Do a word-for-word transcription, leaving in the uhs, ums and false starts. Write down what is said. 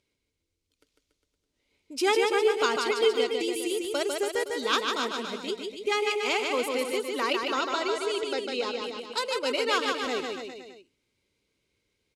જ્યારે મારી પાછળની વ્યક્તિ સીટ પર સતત લાત મારતી હતી, ત્યારે એર હોસ્ટેસે ફ્લાઇટમાં મારી સીટ બદલી આપી અને મને રાહત થઈ.